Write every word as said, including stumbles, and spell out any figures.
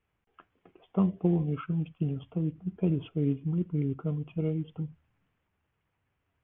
Пакистан полон решимости не оставить ни пяди своей земли боевикам и террористам.